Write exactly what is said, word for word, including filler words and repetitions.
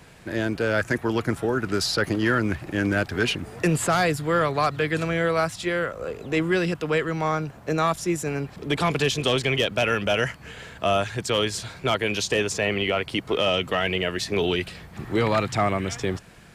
And uh, I think we're looking forward to this second year in, in that division. In size, we're a lot bigger than we were last year. They really hit the weight room on in the off-season. And the competition's always going to get better and better. Uh, it's always not going to just stay the same, and you got to keep uh, grinding every single week. We have a lot of talent on this team.